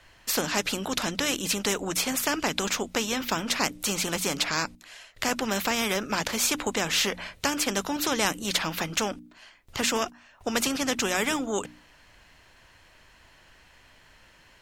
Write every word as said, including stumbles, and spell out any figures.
损害评估团队已经对五千三百多处被淹房产进行了检查。该部门发言人马特西普表示，当前的工作量异常繁重。他说，我们今天的主要任务